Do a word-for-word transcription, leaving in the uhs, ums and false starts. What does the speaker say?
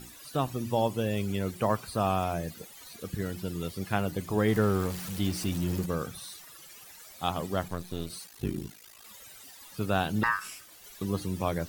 stuff involving, you know, Darkseid appearance into this and kind of the greater D C universe uh, references to to that. And listen to the podcast.